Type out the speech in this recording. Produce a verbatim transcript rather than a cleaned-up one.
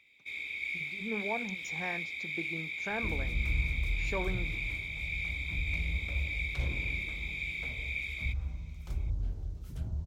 He didn't want his hand to begin trembling, showing